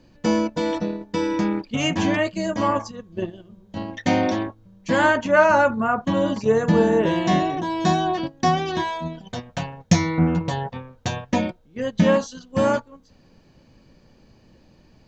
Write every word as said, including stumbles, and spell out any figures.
Keep drinking malted milk, try to drive my blues away. You're just as welcome to